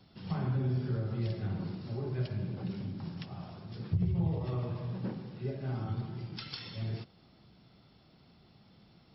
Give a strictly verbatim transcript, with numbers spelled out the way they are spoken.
Prime Minister of Vietnam. Now, what does that mean? Uh, the people of Vietnam